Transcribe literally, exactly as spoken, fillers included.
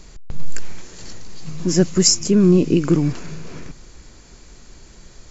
запусти мне игру